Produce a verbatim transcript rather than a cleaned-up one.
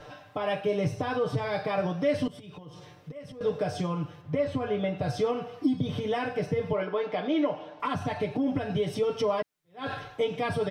para que el Estado se haga cargo de sus hijos, de su educación, de su alimentación y vigilar que estén por el buen camino hasta que cumplan dieciocho años de edad en caso de